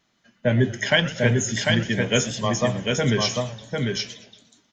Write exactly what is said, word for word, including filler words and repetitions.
Damit kein Fett sich mit dem Restwasser vermischt.